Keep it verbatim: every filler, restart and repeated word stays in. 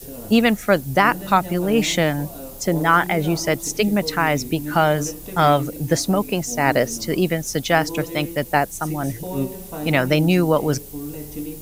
even for that population to not, as you said, stigmatize because of the smoking status, to even suggest or think that that's someone who, you know, they knew what was